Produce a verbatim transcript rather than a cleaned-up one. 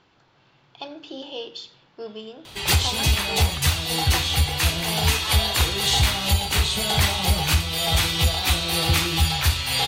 M P H Rubin Thomas